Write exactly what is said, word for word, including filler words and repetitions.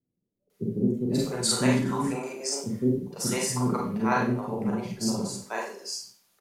Es wurde zu Recht darauf hingewiesen, dass Risikokapital in Europa nicht besonders verbreitet ist.